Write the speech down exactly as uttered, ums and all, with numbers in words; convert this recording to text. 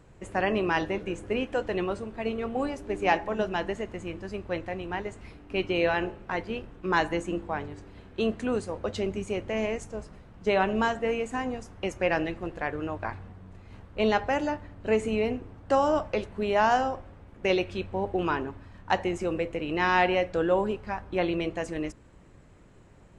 Bienestar Animal del distrito, tenemos un cariño muy especial por los más de setecientos cincuenta animales que llevan allí más de cinco años. Incluso ochenta y siete de estos llevan más de diez años esperando encontrar un hogar. En La Perla reciben todo el cuidado del equipo humano, atención veterinaria, etológica y alimentación especial.